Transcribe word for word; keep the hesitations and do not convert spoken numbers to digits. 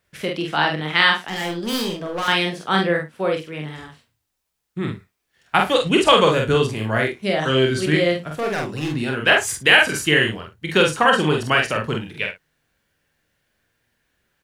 fifty-five and a half, and I lean the Lions under forty-three and a half. Hmm. I feel we talked about that Bills game, right? Yeah, earlier this we week. Did. I feel like I leaned the under. That's that's a scary one because Carson Wentz might start putting it together.